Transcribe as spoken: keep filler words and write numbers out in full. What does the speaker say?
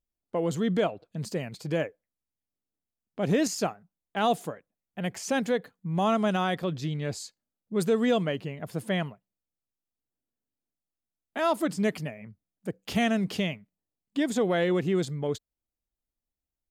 but was rebuilt and stands today. But his son, Alfred, an eccentric, monomaniacal genius, was the real making of the family. Alfred's nickname, the Cannon King, gives away what he was most